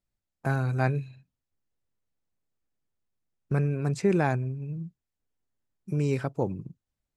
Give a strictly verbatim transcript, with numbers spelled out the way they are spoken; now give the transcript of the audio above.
เอ่อร้านมันมันชื่อร้านมีครับผม